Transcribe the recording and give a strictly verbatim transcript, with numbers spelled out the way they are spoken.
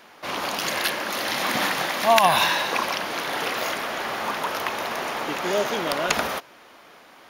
Ah. Gick det bra att filma, eller?